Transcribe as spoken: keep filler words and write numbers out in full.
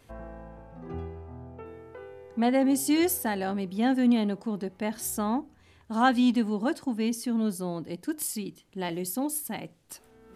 Mesdames, Messieurs, salam et bienvenue à nos cours de persan. Ravi de vous retrouver sur nos ondes. Et tout de suite, la leçon sept.